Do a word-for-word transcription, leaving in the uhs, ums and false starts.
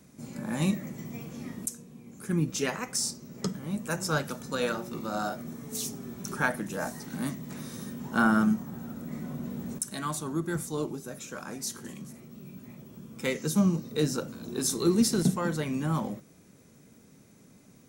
Alright. Creamy Jacks. Alright, that's like a play off of uh, Cracker Jacks. Alright. Um, and also root beer float with extra ice cream. Okay, this one is, is at least as far as I know,